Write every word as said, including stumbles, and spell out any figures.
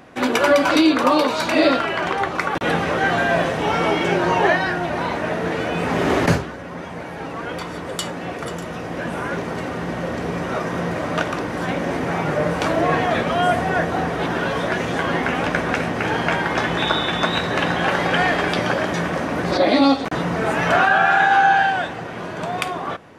thirteen, roll Smith.